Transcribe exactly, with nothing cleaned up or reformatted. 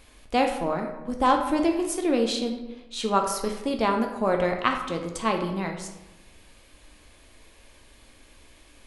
Therefore, without further consideration, she walked swiftly down the corridor after the tidy nurse.